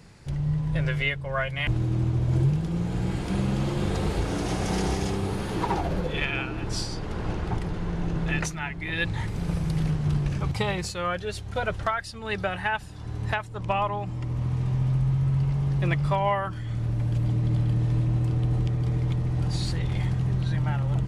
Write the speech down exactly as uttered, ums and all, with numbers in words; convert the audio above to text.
in the vehicle right now. Yeah, that's, that's not good. Okay, so I just put approximately about half, half the bottle in the car. Let's see, zoom out a little.